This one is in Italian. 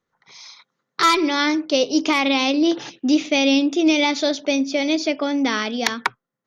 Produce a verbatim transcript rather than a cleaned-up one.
Hanno anche i carrelli differenti nella sospensione secondaria.